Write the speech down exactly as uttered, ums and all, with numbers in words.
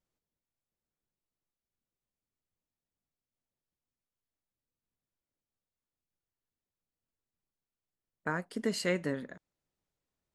Belki de şeydir.